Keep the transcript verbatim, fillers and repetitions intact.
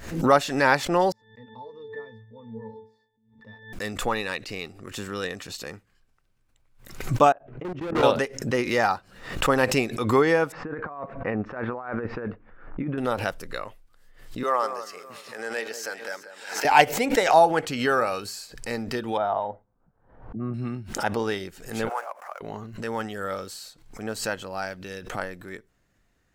Russian nationals. And all of those guys won worlds in twenty nineteen, which is really interesting. But in general, really? they, they yeah, twenty nineteen, Uguev, Sidakov, and Sajalayev, they said, you do not have to go. You are on the team. And then they just sent them. I think they all went to Euros and did well. Mm-hmm. I believe. And they won, probably won. They won Euros. We know Sajalayev did. Probably agree.